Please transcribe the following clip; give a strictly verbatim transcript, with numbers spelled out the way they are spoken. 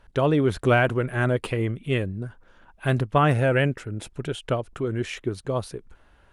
Dolly was glad when Anna came in, and by her entrance put a stop to Anushka's gossip.